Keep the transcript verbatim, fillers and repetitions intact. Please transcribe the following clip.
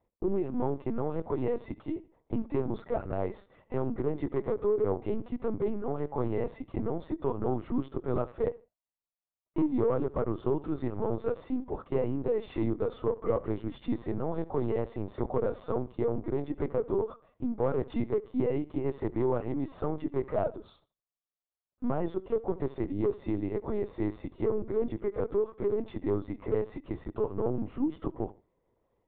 Um irmão que não reconhece que, em termos carnais, é um grande pecador é alguém que também não reconhece que não se tornou justo pela fé. Ele olha para os outros irmãos assim porque ainda é cheio da sua própria justiça e não reconhece em seu coração que é um grande pecador, embora diga que é e que recebeu a remissão de pecados. Mas o que aconteceria se ele reconhecesse que é um grande pecador perante Deus e cresce que se tornou um justo por